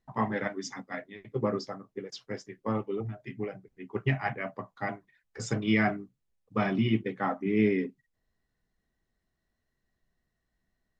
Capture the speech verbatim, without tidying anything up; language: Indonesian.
pameran wisatanya itu baru Sanur Village Festival, belum nanti bulan berikutnya ada Pekan Kesenian Bali P K B.